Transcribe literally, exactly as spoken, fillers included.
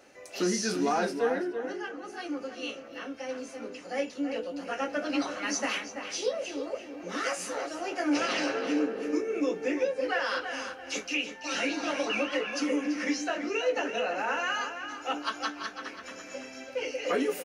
So he just lies to her? 俺がごさいの時、南海に住む巨大金魚と戦った時の話だ。金魚？まず驚いたのは、運の出方だ。てっきり大陸だと思って上陸したぐらいだからな。Are you